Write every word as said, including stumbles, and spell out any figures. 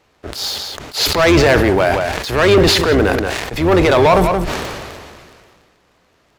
sprays everywhere. It's very indiscriminate. If you want to get a lot of